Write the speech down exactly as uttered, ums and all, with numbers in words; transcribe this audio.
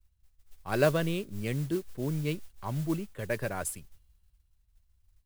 அலவனே ஞெண்டு பூஞை அம்புலி கடகராசி